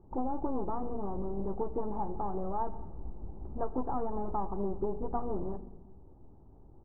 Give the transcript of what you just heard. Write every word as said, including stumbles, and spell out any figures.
กูว่ากูอยู่บ้านดีกว่ามึงเดี๋ยวกูเตรียมแผนต่อเลยว่าแล้วกูจะเอายังไงต่อกับหนึ่งปีที่ต้องอยู่เนี่ย